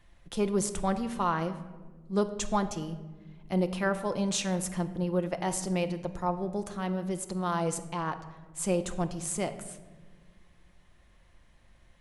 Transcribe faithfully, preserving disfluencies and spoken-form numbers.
Kid was twenty-five, looked twenty, and a careful insurance company would have estimated the probable time of his demise at, say, twenty-six.